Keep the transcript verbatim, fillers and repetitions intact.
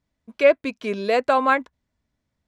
सामके पिकिल्ले तोमाट